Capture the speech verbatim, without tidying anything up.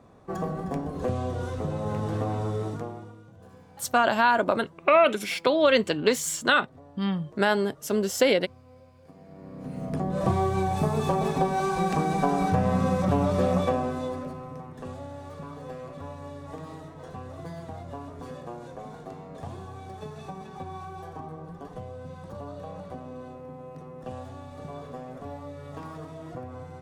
Svär det här och bara, men åh, du förstår inte, lyssna. Mm. Men som du säger, det...